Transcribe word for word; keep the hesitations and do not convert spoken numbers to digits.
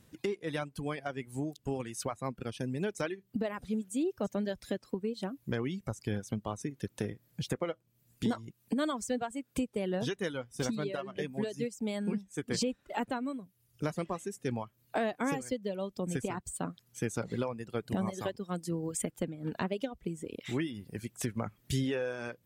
Et Eliane Thouin avec vous pour les soixante prochaines minutes. Salut! Bon après-midi, contente de te retrouver, Jean. Ben oui, parce que la semaine passée, t'étais... j'étais pas là. Puis... Non, non, non, la semaine passée, t'étais là. J'étais là, c'est Puis, la semaine d'avant. Euh, hey, là, deux semaines. Oui, c'était. J'ai... Attends, non, non. La semaine passée, c'était moi. Euh, un c'est à la suite de l'autre, on c'est était ça. absents. C'est ça, mais là, on est de retour on ensemble. On est de retour en duo cette semaine, avec grand plaisir. Oui, effectivement. Puis, euh,